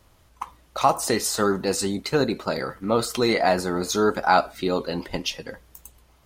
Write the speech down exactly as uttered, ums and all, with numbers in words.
Kotze served as a utility player, mostly as a reserve outfield and pinch hitter.